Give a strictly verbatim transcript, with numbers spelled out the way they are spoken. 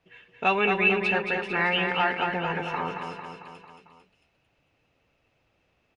Bowen reinterprets Marian art of the Renaissance.